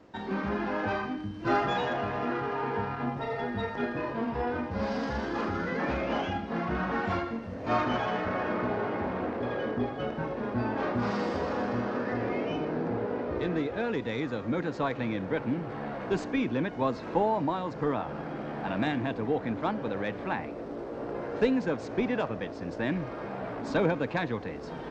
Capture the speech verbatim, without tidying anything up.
In the early days of motorcycling in Britain, the speed limit was four miles per hour, and a man had to walk in front with a red flag. Things have speeded up a bit since then. So have the casualties.